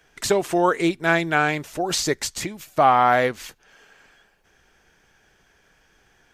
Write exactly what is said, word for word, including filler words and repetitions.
six oh four, eight nine nine, four six two five.